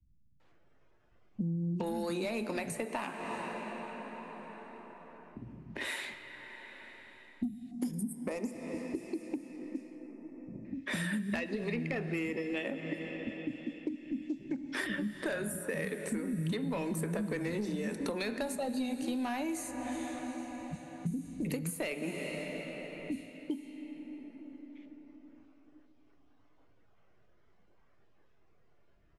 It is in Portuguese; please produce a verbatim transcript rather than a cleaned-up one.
Oi, e aí, como é que você tá? Sério? Tá de brincadeira, né? Tá certo. Que bom que você tá com energia. Tô meio cansadinha aqui, mas. Vida que segue.